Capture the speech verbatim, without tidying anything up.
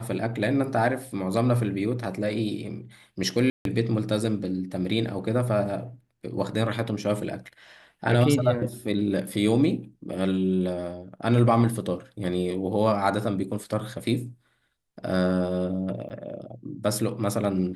في الاكل، لان انت عارف معظمنا في البيوت هتلاقي مش كل البيت ملتزم بالتمرين او كده، ف واخدين راحتهم شويه في الاكل. انا اكيد مثلا يعني. في ال... في يومي ال... انا اللي بعمل فطار يعني، وهو عاده بيكون فطار خفيف. أه... بسلق مثلا